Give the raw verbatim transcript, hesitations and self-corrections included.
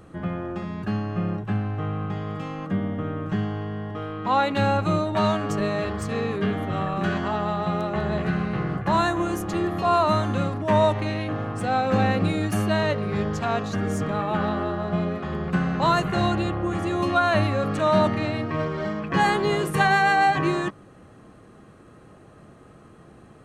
I never wanted to fly high. I was too fond of walking, so when you said you'd touch the sky, I thought it was your way of talking. Then you said